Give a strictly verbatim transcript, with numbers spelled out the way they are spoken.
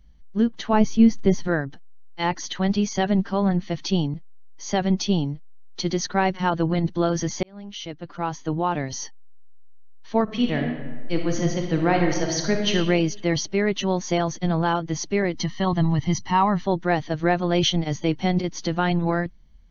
Luke twice used this verb, Acts twenty-seven fifteen, seventeen, to describe how the wind blows a sailing ship across the waters. For Peter, it was as if the writers of Scripture raised their spiritual sails and allowed the Spirit to fill them with His powerful breath of revelation as they penned its divine word.